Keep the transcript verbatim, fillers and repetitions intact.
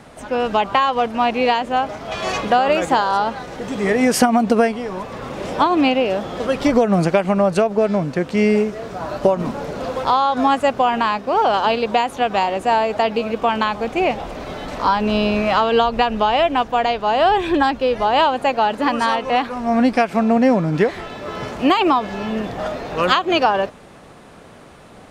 यसको भट्टाभट मरिरहेछ, डरै छ। त्यति धेरै यो सामान तपाईँकै हो? अँ मेरै हो। तपाईँ के गर्नुहुन्छ काठमाडौँमा? जब गर्नुहुन्थ्यो कि पढ्नु? अँ म चाहिँ पढ्न आएको, अहिले ब्याचलर भएर चाहिँ यता डिग्री पढ्न आएको थिएँ। अनि अब लकडाउन भयो, न पढाइ भयो न केही भयो, अब चाहिँ घर जान आँट्यो। पनि काठमाडौँ नै हुनुहुन्थ्यो? नै म आफ्नै घर।